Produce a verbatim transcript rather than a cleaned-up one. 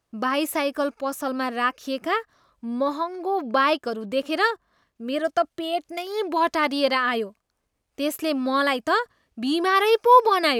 Bicycle पसलमा राखिएका महँगो बाइकहरू देखेर मेरो त पेट नै बटारिएर आयो। त्यसले मलाई त बिमारै पो बनायो।